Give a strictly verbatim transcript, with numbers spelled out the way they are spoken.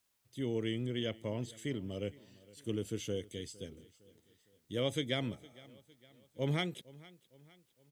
trettio år yngre japansk filmare skulle försöka istället. Jag var för gammal. Om han